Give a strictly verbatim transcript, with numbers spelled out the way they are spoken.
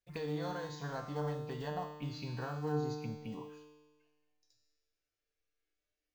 El interior es relativamente llano y sin rasgos distintivos.